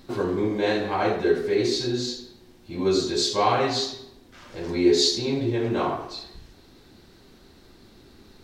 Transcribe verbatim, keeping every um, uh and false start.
from whom men hide their faces. He was despised, and we esteemed him not.